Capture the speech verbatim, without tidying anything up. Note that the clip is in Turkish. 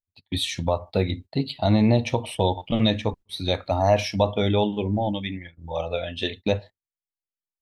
Biz Şubat'ta gittik. Hani ne çok soğuktu ne çok sıcaktı. Her Şubat öyle olur mu onu bilmiyorum bu arada öncelikle.